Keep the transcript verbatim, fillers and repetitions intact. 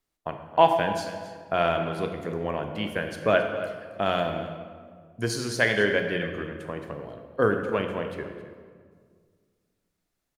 on offense. Um, I was looking for the one on defense, but um, this is a secondary that did improve in twenty twenty-one or twenty twenty-two.